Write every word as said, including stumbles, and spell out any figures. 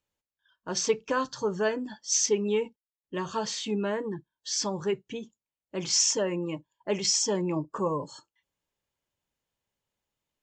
a ses quatre veines saignées la race humaine sans répit, elle saigne, elle saigne encore.